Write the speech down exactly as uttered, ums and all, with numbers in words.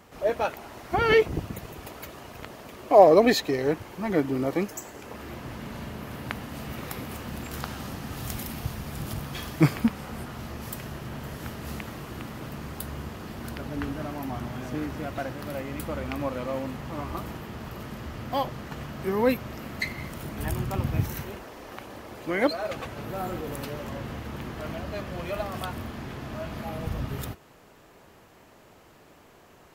Hey, bud. Hey! Oh, don't be scared. I'm not gonna do nothing. Está pendiente la mamá, ¿no? Sí, sí, aparece por ahí y corre a morderlo a uno. Ajá. Oh, you're awake. Ya nunca lo tengo, ¿sí? Venga. Claro, claro. Primero que murió la mamá.